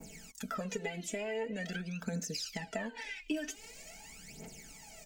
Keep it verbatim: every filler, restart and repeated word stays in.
kontynencie, na drugim końcu świata i od